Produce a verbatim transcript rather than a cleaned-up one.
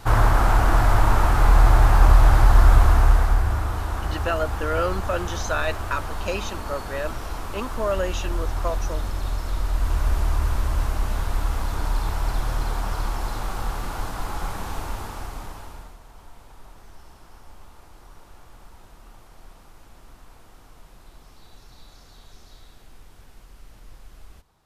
Develop their own fungicide application program in correlation with cultural